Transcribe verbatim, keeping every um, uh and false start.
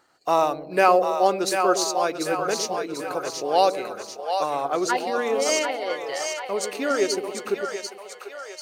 Um, now, on this first slide, you had mentioned that you would cover blogging. Uh, I was curious. I was curious if you could